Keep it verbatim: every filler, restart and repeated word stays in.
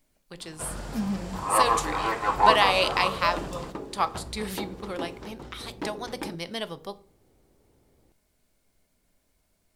which is mm-hmm. so true. But I, I have talked to a few people who are like, man, I don't want the commitment of a book